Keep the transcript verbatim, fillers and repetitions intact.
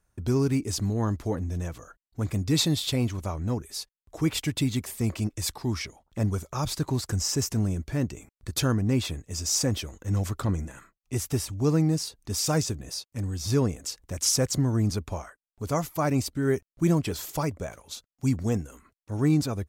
Ability is more important than ever. When conditions change without notice, quick strategic thinking is crucial. And with obstacles consistently impending, determination is essential in overcoming them. It's this willingness, decisiveness, and resilience that sets Marines apart. With our fighting spirit, we don't just fight battles, we win them. Marines are the